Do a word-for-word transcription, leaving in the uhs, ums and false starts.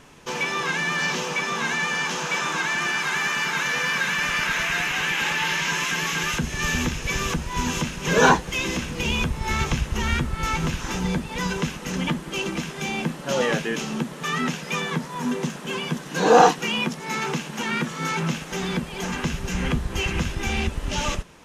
Hell yeah, dude.